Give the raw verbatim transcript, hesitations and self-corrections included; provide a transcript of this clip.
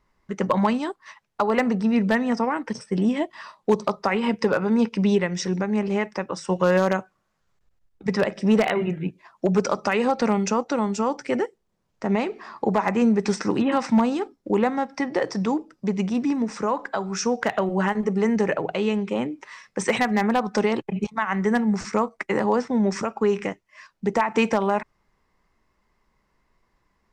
بتبقى ميه. اولا بتجيبي الباميه طبعا تغسليها وتقطعيها، بتبقى باميه كبيره مش الباميه اللي هي بتبقى الصغيره، بتبقى كبيره قوي دي. وبتقطعيها طرنشات طرنشات كده. تمام. وبعدين بتسلقيها في ميه، ولما بتبدأ تدوب بتجيبي مفراك او شوكة او هاند بلندر او ايا كان. بس احنا بنعملها بالطريقة القديمة، عندنا المفراك هو اسمه مفراك ويكا بتاع تيتا الله يرحمها.